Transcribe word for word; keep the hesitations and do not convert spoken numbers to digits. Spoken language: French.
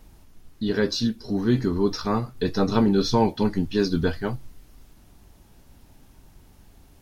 Irait-il prouver que Vautrin est un drame innocent autant qu'une pièce de Berquin?